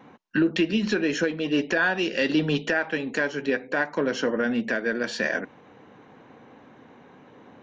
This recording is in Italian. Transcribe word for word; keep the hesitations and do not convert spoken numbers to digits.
L'utilizzo dei suoi militari è limitato in caso di attacco alla sovranità della Serbia.